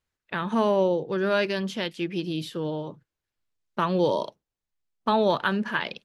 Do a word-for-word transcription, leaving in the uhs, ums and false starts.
然后我就会跟 ChatGPT 说，帮我帮我安排